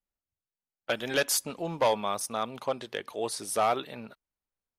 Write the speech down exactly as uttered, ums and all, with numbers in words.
Bei den letzten Umbaumaßnahmen konnte der große Saal in